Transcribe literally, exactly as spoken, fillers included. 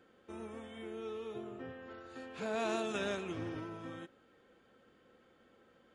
Hallelujah.